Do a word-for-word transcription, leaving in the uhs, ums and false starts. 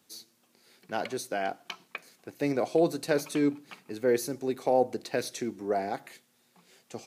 not just that. The thing that holds a test tube is very simply called the test tube rack. To